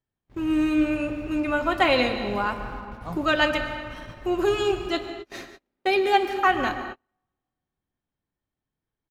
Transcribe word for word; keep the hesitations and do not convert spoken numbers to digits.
อืมมึงจะมาเข้าใจเลยกูวะกูกำลังจะกูเพิ่งจะได้เลื่อนขั้นอ่ะ